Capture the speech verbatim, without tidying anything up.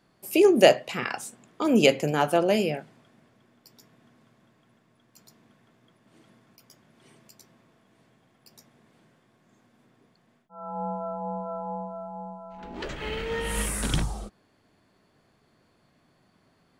Fill that path on yet another layer.